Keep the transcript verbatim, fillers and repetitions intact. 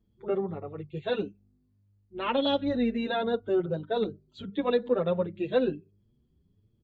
விழிப்புணர்வு நடவடிக்கைகள், நாடளாவிய ரீதியிலான தேடுதல்கள், சுற்றி வளைப்பு நடவடிக்கைகள்,